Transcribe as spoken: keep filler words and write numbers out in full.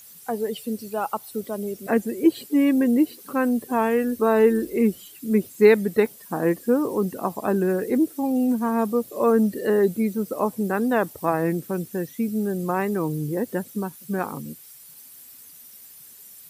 Also ich finde sie da absolut daneben. Also ich nehme nicht dran teil, weil ich mich sehr bedeckt halte und auch alle Impfungen habe. Und äh, dieses Aufeinanderprallen von verschiedenen Meinungen jetzt, das macht mir Angst.